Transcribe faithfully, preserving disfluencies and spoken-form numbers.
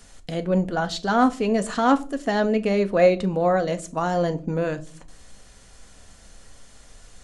Edwin blushed, laughing as half the family gave way to more or less violent mirth.